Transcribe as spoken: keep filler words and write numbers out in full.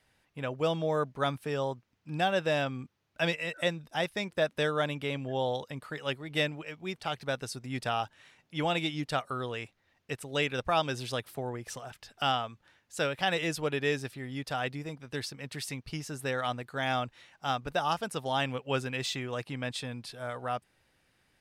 you know, Wilmore, Brumfield, none of them. I mean, and I think that their running game will increase. Like, again, we've talked about this with Utah. You want to get Utah early. It's later. The problem is there's like four weeks left. Um, so it kind of is what it is if you're Utah. I do think that there's some interesting pieces there on the ground. Uh, but the offensive line was an issue, like you mentioned, uh, Rob.